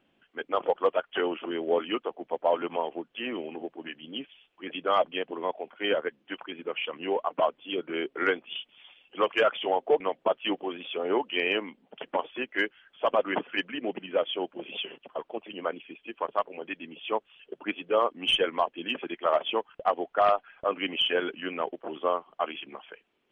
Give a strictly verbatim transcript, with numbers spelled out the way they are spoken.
Maintenant, il faut que l'autre acteur joue le rôle, tant qu'on peut parlement voter un nouveau premier ministre. Le président a bien pour le rencontrer avec deux présidents Chamio à partir de lundi. Notre réaction encore, dans le parti opposition, qui pensait que ça va devoir faiblir la mobilisation opposition. Elle continue à manifester face à pour demander démission au président Michel Martelly. Ces déclarations, avocat André Michel, un opposant à régime d'affaires.